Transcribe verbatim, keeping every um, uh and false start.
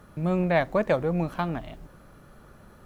มึงแดกก๋วยเตี๋ยวด้วยมือข้างไหน